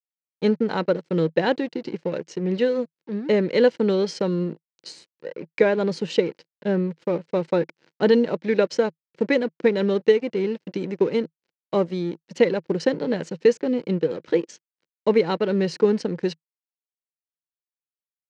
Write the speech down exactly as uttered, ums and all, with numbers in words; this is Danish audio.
enten arbejder for noget bæredygtigt i forhold til miljøet, Mhm. øhm, eller for noget, som s gør et eller andet socialt, øhm, for for folk. Og den og Blue Lobster forbinder på en eller anden måde begge dele, fordi vi går ind, og vi betaler producenterne, altså fiskerne, en bedre pris, og vi arbejder med skånsomme kys